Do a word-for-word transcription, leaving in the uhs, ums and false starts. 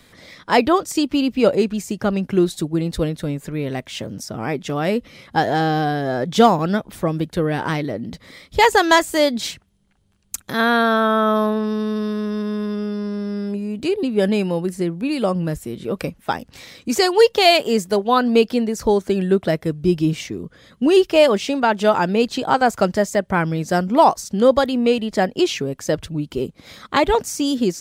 I don't see P D P or A P C coming close to winning twenty twenty-three elections. All right, Joy. Uh, uh, John from Victoria Island. Here's a message. Um, you didn't leave your name, or it's a really long message. Okay, fine. You say Wike is the one making this whole thing look like a big issue. Wike, Osinbajo, Amechi, others contested primaries and lost. Nobody made it an issue except Wike. I don't see his